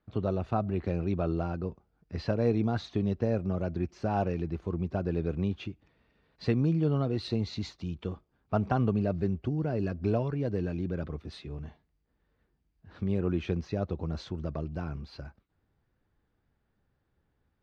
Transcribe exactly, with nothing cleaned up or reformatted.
dalla fabbrica in riva al lago e sarei rimasto in eterno a raddrizzare le deformità delle vernici se Miglio non avesse insistito, vantandomi l'avventura e la gloria della libera professione. Mi ero licenziato con assurda baldanza.